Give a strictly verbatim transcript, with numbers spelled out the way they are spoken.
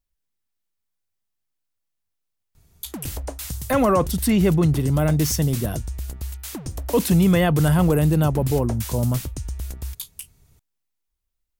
E nwere ọtụtụ ihe bụ njirimara ndị Senegal. Otu n'ime ya bụ na ha nwere ndị na-agba bọọlụ nke ọma.